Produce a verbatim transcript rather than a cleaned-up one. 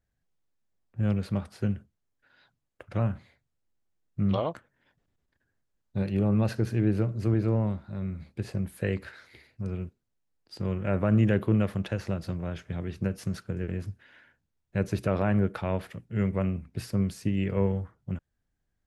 Ja, das macht Sinn. Total. Hm. Na? Ja, Elon Musk ist sowieso, sowieso ein bisschen fake. Also so, er war nie der Gründer von Tesla zum Beispiel, habe ich letztens gelesen. Er hat sich da reingekauft, irgendwann bis zum C E O und